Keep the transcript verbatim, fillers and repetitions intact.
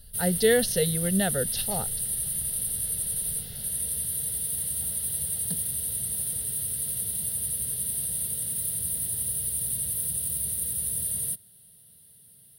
I dare say you were never taught.